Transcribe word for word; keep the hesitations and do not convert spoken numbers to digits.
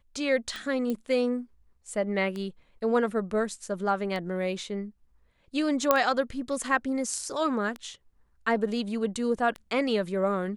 "Dear tiny thing," said Maggie in one of her bursts of loving admiration. "You enjoy other people's happiness so much. I believe you would do without any of your own